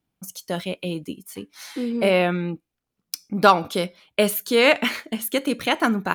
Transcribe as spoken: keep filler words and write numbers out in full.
qui t'aurait aidé, tu sais. Mm-hmm. Euh, donc, est-ce que est-ce que t'es prête à nous